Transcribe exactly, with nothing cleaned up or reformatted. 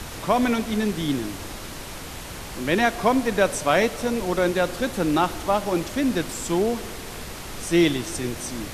kommen und ihnen dienen. Und wenn er kommt in der zweiten oder in der dritten Nachtwache und findet so, selig sind sie.